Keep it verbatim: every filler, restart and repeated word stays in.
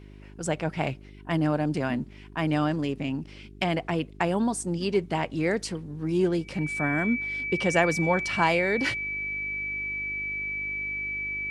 I was like, okay, I know what I'm doing. I know I'm leaving. And I, I almost needed that year to really confirm, because I was more tired